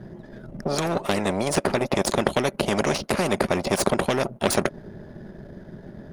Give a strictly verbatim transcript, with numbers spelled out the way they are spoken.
So eine miese Qualitätskontrolle käme durch keine Qualitätskontrolle außer